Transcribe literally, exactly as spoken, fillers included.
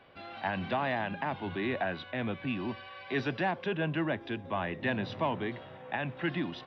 And Diane Appleby as Emma Peel is adapted and directed by Dennis Faubig and produced